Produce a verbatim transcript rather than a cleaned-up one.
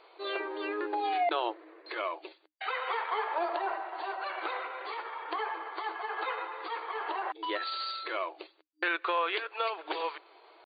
No, go. Yes, go. Tylko jedno w głowie.